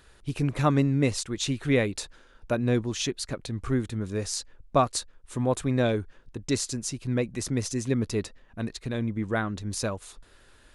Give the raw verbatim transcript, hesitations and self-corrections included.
He can come in mist which he create. That noble ship's captain proved him of this, but, from what we know, the distance he can make this mist is limited, and it can only be round himself.